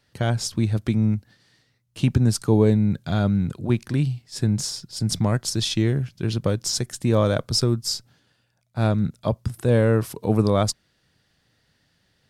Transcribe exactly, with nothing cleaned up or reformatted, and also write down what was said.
podcast. We have been keeping this going um, weekly since since March this year. There's about sixty odd episodes um, up there f- over the last